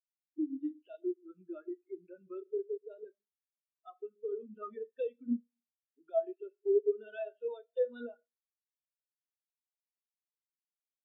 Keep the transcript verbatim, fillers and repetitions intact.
Engine चालू ठेवून गाडीत इंधन भरतोय तो चालक. आपण पळून जाऊयात का इकडून? गाडीचा स्फोट होणार आहे असं वाटतंय मला.